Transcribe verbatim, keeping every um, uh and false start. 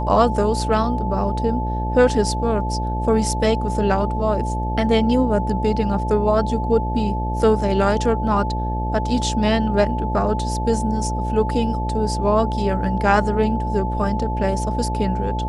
All those round about him heard his words, for he spake with a loud voice, and they knew what the bidding of the war-duke would be, so they loitered not, but each man went about his business of looking to his war gear and gathering to the appointed place of his kindred.